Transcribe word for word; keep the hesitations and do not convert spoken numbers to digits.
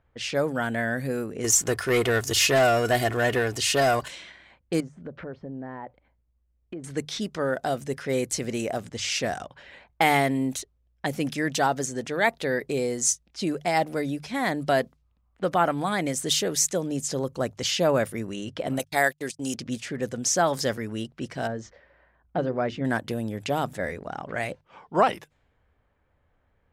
showrunner, who is the creator of the show, the head writer of the show, is the person that is the keeper of the creativity of the show. And I think your job as the director is to add where you can, but the bottom line is the show still needs to look like the show every week, and the characters need to be true to themselves every week, because otherwise you're not doing your job very well, right? Right.